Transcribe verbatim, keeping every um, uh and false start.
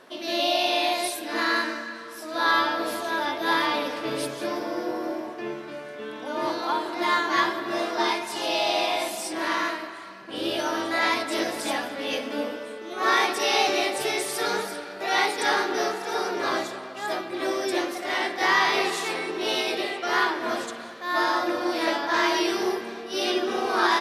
Небес нам славу слагали Христу, но в домах было тесно, и Он родился в хлебу. Младенец Иисус рожден был в ту ночь, чтоб людям, страдающим в мире, помочь. Хвалу я пою Ему